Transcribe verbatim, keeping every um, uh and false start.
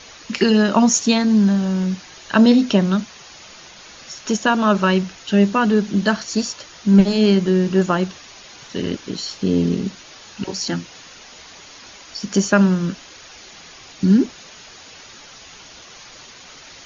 euh, ancienne euh, américaine. Hein. C'était ça ma vibe. J'avais pas de d'artiste, mais de, de vibe. C'est l'ancien. C'était ça mon... Hmm